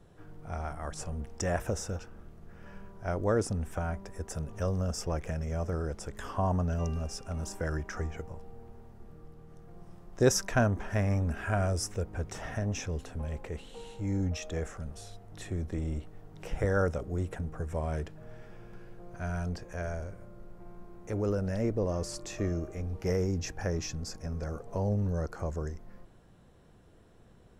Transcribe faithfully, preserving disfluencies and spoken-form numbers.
uh, or some deficit, uh, whereas in fact it's an illness like any other. It's a common illness and it's very treatable. This campaign has the potential to make a huge difference to the care that we can provide, and uh, it will enable us to engage patients in their own recovery